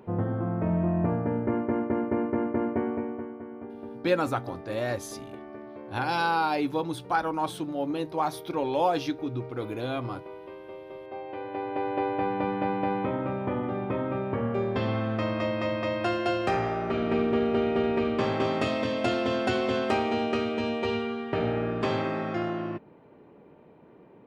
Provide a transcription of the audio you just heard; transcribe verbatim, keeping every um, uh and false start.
Apenas acontece. Ah, e vamos para o nosso momento astrológico do programa.